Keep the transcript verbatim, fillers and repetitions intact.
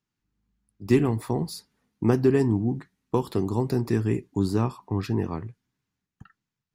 Dès l'enfance, Madeleine Woog porte un grand intérêt aux arts en général.